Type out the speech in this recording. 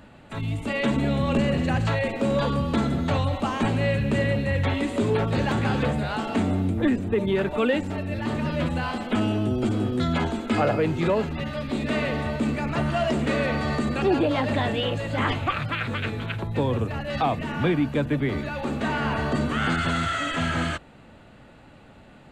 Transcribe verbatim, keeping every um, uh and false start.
Sí, señores, ya llegó, rompan el televisor de la cabeza. Este miércoles de la cabeza. A las veintidós. De la cabeza. Por América T V.